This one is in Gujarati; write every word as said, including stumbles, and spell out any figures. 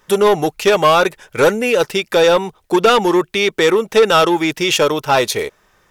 નો મુખ્ય માર્ગ રન્ની અથિક્કયમ કુદામુરુટ્ટી પેરુંથેનારુવીથી શરૂ થાય છે.